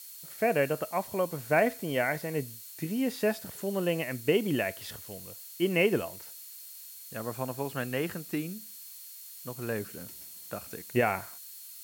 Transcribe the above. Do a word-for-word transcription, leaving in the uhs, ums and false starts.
verder dat de afgelopen vijftien jaar zijn er drieënzestig vondelingen en babylijkjes gevonden. In Nederland. Ja, waarvan er volgens mij negentien nog leefden, dacht ik. Ja.